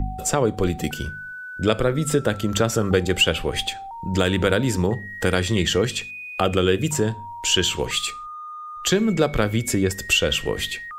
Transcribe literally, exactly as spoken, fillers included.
całej polityki. Dla prawicy takim czasem będzie przeszłość, dla liberalizmu teraźniejszość, a dla lewicy przyszłość. Czym dla prawicy jest przeszłość?